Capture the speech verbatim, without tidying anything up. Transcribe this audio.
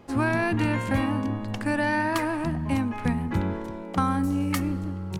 We're different, could I imprint on you?